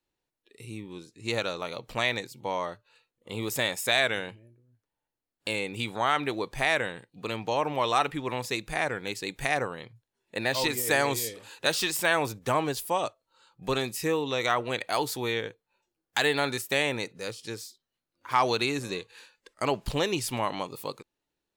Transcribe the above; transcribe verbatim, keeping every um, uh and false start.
he was he had a like a planets bar, and he was saying Saturn, and he rhymed it with pattern. But in Baltimore, a lot of people don't say pattern; they say pattern, and that oh, shit yeah, sounds yeah, yeah. that shit sounds dumb as fuck. But until like I went elsewhere, I didn't understand it. That's just how it is there. I know plenty smart motherfuckers.